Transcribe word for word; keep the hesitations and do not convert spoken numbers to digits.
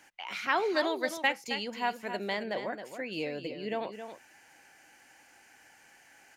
How little respect do you have for the men that work for you that you don't